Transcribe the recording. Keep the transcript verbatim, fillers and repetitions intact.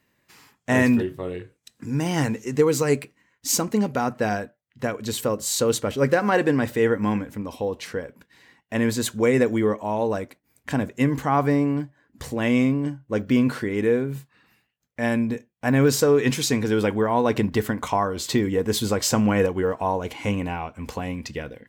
And that's pretty funny. Man, there was like something about that that just felt so special. Like that might have been my favorite moment from the whole trip. And it was this way that we were all like kind of improvising, playing, like being creative. And and it was so interesting because it was like we we're all like in different cars too. Yet this was like some way that we were all like hanging out and playing together.